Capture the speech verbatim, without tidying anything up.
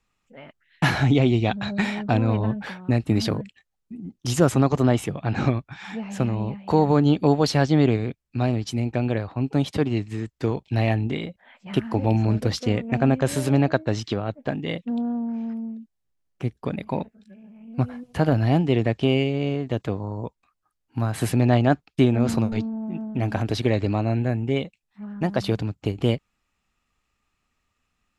ね。いやいやいや、すあごいなの、んか、なんて言うんでしょう。はい。実はそんなことないですよ。あの、いやいやいその、やいや。公募に応募し始める前のいちねんかんぐらいは本当に一人でずっと悩んで、いやー、で結構悶々そうですよとして、なかなか進めなかっね。た時期はあったんで、うーん。結構ね、こう、まあ、ただ悩んでるだけだと、まあ、進めないなっていううーのを、その、いなんかん。半年ぐらいで学んだんで、なんかしようと思って、で、